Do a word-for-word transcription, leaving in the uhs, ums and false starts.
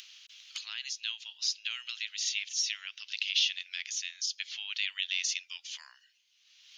Plini's novels normally received serial publication in magazines before their release in book form.